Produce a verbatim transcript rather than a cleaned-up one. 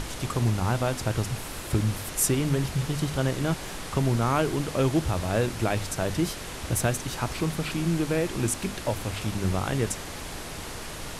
die Kommunalwahl zweitausendfünfzehn, wenn ich mich richtig daran erinnere, Kommunal- und Europawahl gleichzeitig. Das heißt, ich habe schon verschieden gewählt und es gibt auch verschiedene Wahlen. Jetzt